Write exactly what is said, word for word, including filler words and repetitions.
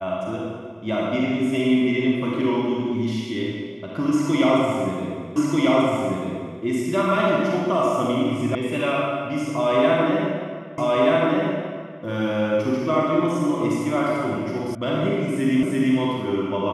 hayatı, ya birinin zengin, birinin fakir olduğu bir ilişki, ya klasik o yaz dizileri, klasik o yaz dizileri. Eskiden bence çok daha samimi diziler. Mesela biz ailemle, ailemle e, Çocuklar Duymasın'ın o eski versiyonunu çok, ben hep izlediğim, izlediğimi hatırlıyorum baba.